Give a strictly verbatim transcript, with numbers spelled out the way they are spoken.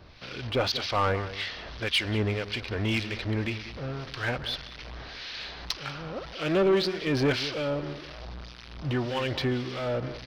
uh, justifying that you're meeting a particular need in the community, uh, perhaps. Uh, another reason is if um, you're wanting to um,